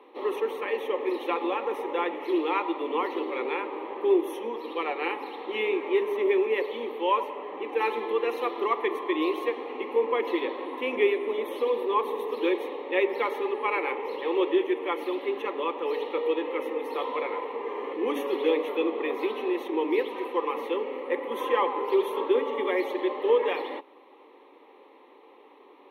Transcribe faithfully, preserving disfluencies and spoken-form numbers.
O professor sai seu aprendizado lá da cidade, de um lado do norte do Paraná, com o sul do Paraná, e, e eles se reúnem aqui em Foz e trazem toda essa troca de experiência e compartilha. Quem ganha com isso são os nossos estudantes, é a educação do Paraná. É um modelo de educação que a gente adota hoje para toda a educação do estado do Paraná. O estudante estando presente nesse momento de formação é crucial, porque o estudante que vai receber toda